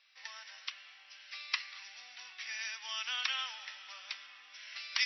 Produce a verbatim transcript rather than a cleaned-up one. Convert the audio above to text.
Nikumbuke Bwana naomba,